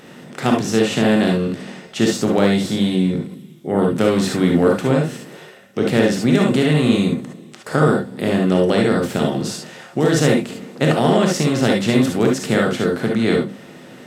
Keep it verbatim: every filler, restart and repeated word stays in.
composition and just the way he, or those who he worked with, because we don't get any Kurt in the later films. Whereas, like, it almost seems like James Woods' character could be a